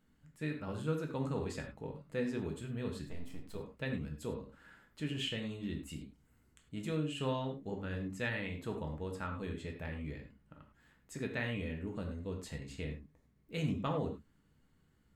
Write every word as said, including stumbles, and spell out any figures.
这老实说，这功课我想过，但是我就是没有时间去做。但你们做了，就是声音日记。也就是说，我们在做广播常会有一些单元啊，这个单元如何能够呈现？哎，你帮我